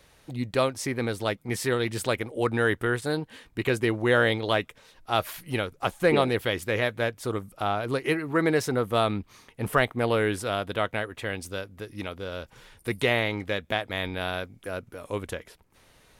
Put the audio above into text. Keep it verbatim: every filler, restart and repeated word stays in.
you don't see them as like necessarily just like an ordinary person because they're wearing like a, you know, a thing yeah. on their face. They have that sort of uh, like, reminiscent of um, in Frank Miller's uh, The Dark Knight Returns, the, the you know the the gang that Batman uh, uh, overtakes.